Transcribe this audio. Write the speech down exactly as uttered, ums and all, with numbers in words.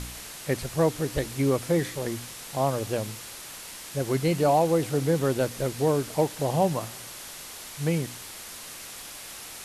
it's appropriate that you officially honor them. That we need to always remember that the word Oklahoma means